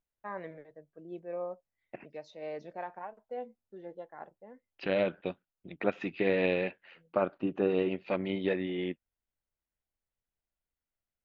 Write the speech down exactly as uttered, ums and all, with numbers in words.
nel mio tempo libero mi piace giocare a carte. Tu giochi a carte? Certo, le classiche partite in famiglia di